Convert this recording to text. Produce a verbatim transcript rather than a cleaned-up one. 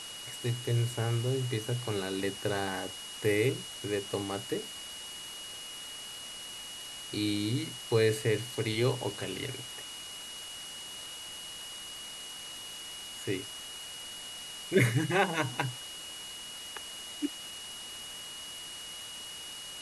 Estoy pensando, empieza con la letra T de tomate y puede ser frío o caliente. Sí.